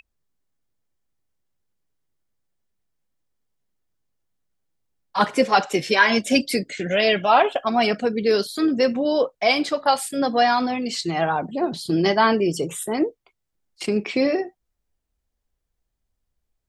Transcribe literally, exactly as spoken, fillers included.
Aktif aktif yani tek tük rare var ama yapabiliyorsun ve bu en çok aslında bayanların işine yarar biliyor musun? Neden diyeceksin? Çünkü